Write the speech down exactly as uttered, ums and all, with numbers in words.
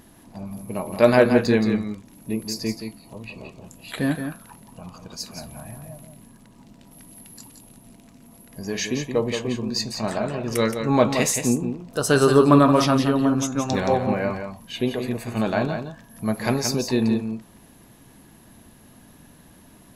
Genau, und dann halt mit dem linken Stick. Ich okay. Dann macht er das von alleine. Sehr schwierig, glaube ich, schon so ein bisschen von alleine. Nur mal testen. Das heißt, das wird man dann wahrscheinlich irgendwann im Spiel noch ja, brauchen. Ja, ja. Schwingt auf jeden Fall von alleine. Man kann es mit den